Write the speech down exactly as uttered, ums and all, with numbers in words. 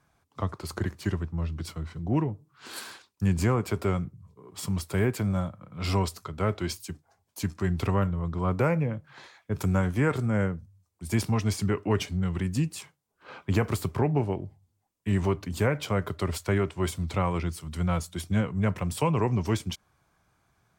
как-то скорректировать, может быть, свою фигуру, не делать это самостоятельно жестко, да, то есть типа, типа интервального голодания. Это, наверное, здесь можно себе очень навредить. Я просто пробовал, и вот я человек, который встает в восемь утра, ложится в двенадцать, то есть у меня, у меня прям сон ровно в восемь часов.